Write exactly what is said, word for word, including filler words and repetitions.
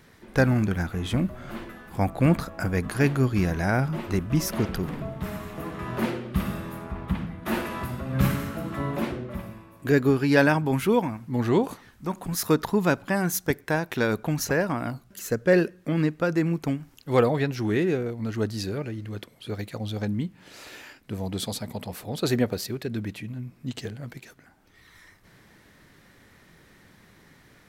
talents de la région, rencontre avec Grégory Allard des Biscottos. Grégory Allard, bonjour. Bonjour. Donc on se retrouve après un spectacle concert hein, qui s'appelle « On n'est pas des moutons ». Voilà, on vient de jouer, euh, on a joué à dix heures, là il doit être onze heures quinze, onze heures trente, devant deux cent cinquante enfants. Ça s'est bien passé, aux Têtes de Béthune, nickel, impeccable.